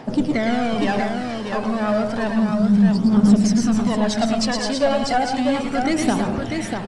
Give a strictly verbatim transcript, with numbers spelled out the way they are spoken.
Que tem, alguma outra, alguma outra, uma substância biologicamente ativa, ela tem a proteção.